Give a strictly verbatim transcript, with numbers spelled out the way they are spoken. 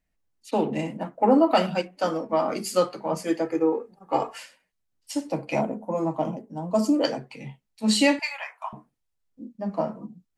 そうね。なんかコロナ禍に入ったのがいつだったか忘れたけど、なんか、いつだったっけあれ、コロナ禍に入って何月ぐらいだっけ年明けぐらいか。なんか、